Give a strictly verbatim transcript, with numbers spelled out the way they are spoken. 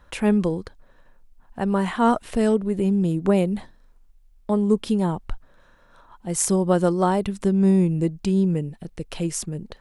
trembled, and my heart failed within me when, on looking up, I saw by the light of the moon the demon at the casement.